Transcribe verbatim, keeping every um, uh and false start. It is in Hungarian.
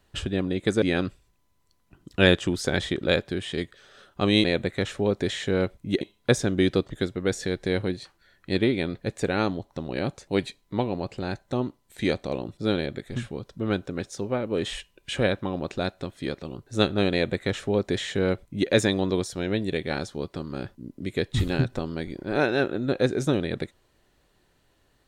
és hogy emlékezel, ilyen elcsúszási lehetőség, ami érdekes volt, és uh, eszembe jutott, miközben beszéltél, hogy én régen egyszer álmodtam olyat, hogy magamat láttam fiatalon. Ez nagyon érdekes hm. volt. Bementem egy szobába, és saját magamat láttam fiatalon. Ez nagyon érdekes volt, és uh, ezen gondolkoztam, hogy mennyire gáz voltam már, miket csináltam meg. Ez, ez nagyon érdekes.